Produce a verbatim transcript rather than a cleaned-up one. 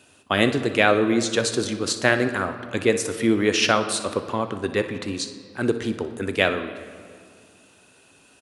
I entered the galleries just as you were standing out against the furious shouts of a part of the deputies and the people in the gallery.